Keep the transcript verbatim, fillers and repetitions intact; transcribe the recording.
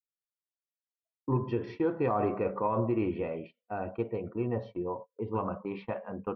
L'objecció teòrica que hom dirigeix a aquesta inclinació és la mateixa en tots dos casos.